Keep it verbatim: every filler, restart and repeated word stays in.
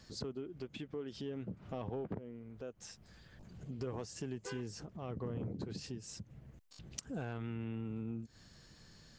So the, the people here are hoping that the hostilities are going to cease. Um,